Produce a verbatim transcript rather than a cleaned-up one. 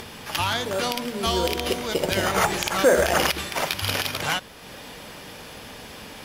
I don't know if there will be snow.